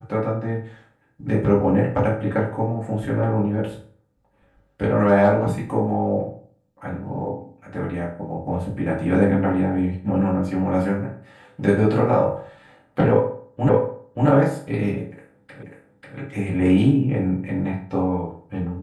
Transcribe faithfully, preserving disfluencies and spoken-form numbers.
tratan de, de proponer para explicar cómo funciona el universo. Pero no es algo así como algo, una teoría como conspirativa de que en realidad vivimos en una simulación desde otro lado. Pero uno, una vez eh, eh, leí en, en esto, en un